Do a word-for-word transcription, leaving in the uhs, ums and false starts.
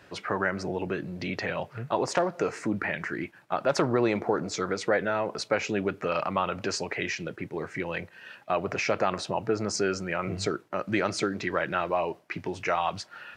those programs a little bit in detail. Mm-hmm. uh, let's start with the food pantry. Uh, that's a really important service right now, especially with the amount of dislocation that people are feeling uh, with the shutdown of small businesses and the, uncer- mm-hmm. uh, the uncertainty right now about people's jobs.